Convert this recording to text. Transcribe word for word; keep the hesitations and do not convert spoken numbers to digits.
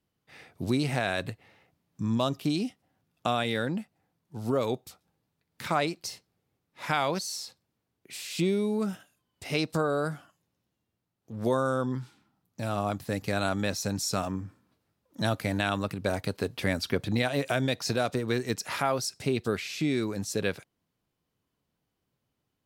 We had monkey, iron, rope, kite, house, shoe, paper, worm. Oh, I'm thinking I'm missing some. Okay, now I'm looking back at the transcript. And yeah, I, I mix it up. It was It's house, paper, shoe instead of...